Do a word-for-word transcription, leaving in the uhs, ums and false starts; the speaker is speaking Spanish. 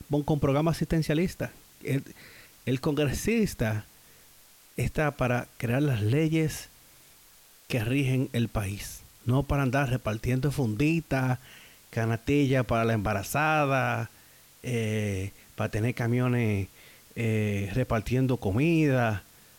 con programas asistencialistas. El, el congresista está para crear las leyes que rigen el país, no para andar repartiendo funditas, canastillas para la embarazada, eh, para tener camiones eh, repartiendo comida.